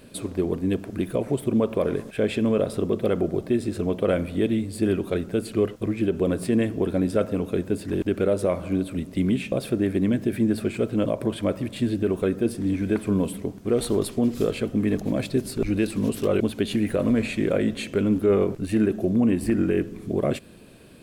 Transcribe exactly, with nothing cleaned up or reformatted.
De ordine publică au fost următoarele și aș enumera sărbătoarea Bobotezii, sărbătoarea Învierii, zilele localităților, rugile bănățene organizate în localitățile de pe raza județului Timiș, astfel de evenimente fiind desfășurate în aproximativ cincizeci de localități din județul nostru. Vreau să vă spun că, așa cum bine cunoașteți, județul nostru are un specific anume și aici, pe lângă zilele comune, zilele oraș,